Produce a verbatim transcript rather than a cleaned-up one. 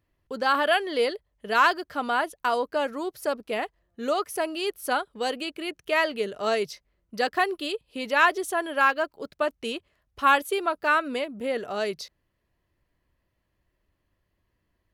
उदाहरण लेल राग खमाज आ ओकर रूपसबकेँ लोक सङ्गीतसँ वर्गीकृत कयल गेल अछि जखन कि हिजाज़ सन रागक उत्पत्ति फारसी मकाममे भेल अछि।